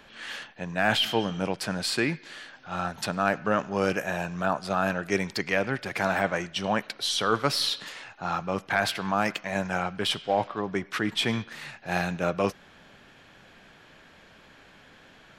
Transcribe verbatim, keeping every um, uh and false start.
in Nashville and Middle Tennessee. Uh, tonight, Brentwood and Mount Zion are getting together to kind of have a joint service. Uh, both Pastor Mike and uh, Bishop Walker will be preaching, and uh, both